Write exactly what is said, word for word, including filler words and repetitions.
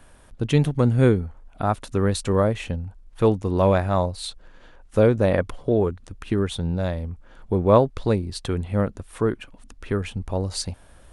The gentlemen who, after the Restoration, filled the Lower House, though they abhorred the Puritan name, were well pleased to inherit the fruit of the Puritan policy.